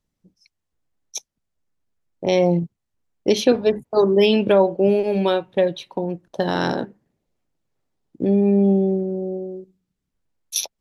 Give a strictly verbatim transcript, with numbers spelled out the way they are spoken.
É, deixa eu ver se eu lembro alguma para eu te contar. Hum,